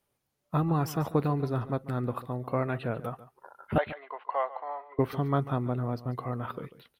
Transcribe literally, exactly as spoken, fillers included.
اما اصلا خودمو به زحمت ننداختم و کار نکردم. هر کی میگفت کار کن، میگفتم من تنبلم، از من کار نخواهید.